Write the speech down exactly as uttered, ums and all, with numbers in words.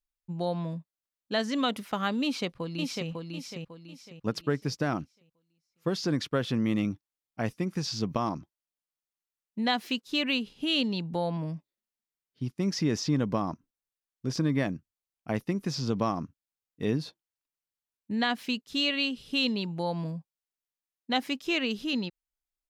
bomu. Lazima tufahamishe polisi. polisi. polisi. Let's break this down. First, an expression meaning, I think this is a bomb. Nafikiri hii ni bomu. He thinks he has seen a bomb. Listen again. I think this is a bomb is Nafikiri hii ni bomu. Nafikiri hii ni